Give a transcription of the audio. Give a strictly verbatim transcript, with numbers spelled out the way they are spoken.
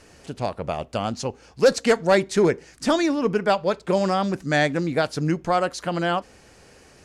to talk about, Don. So let's get right to it. Tell me a little bit about what's going on with Magnum. You got some new products coming out.